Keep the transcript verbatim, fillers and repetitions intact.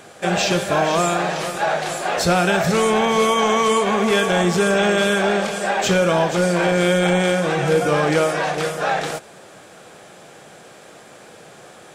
شفاعت سرت روی نیزه چراغ هدایت